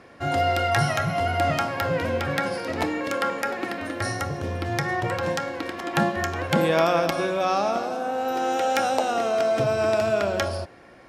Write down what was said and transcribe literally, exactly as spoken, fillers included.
याद आ